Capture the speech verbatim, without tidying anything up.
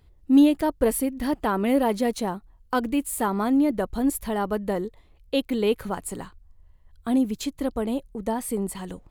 मी एका प्रसिद्ध तामीळ राजाच्या अगदीच सामान्य दफनस्थळाबद्दल एक लेख वाचला आणि विचित्रपणे उदासीन झालो.